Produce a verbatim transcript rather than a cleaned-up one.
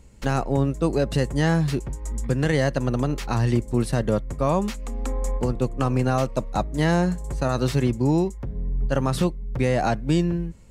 Nah untuk websitenya bener ya teman-teman, ahli pulsa dot com. Untuk nominal top upnya seratus ribu termasuk biaya admin